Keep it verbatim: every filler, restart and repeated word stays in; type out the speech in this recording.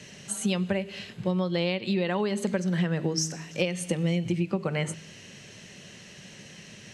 Siempre podemos leer y ver, uy, este personaje me gusta, este, me identifico con este.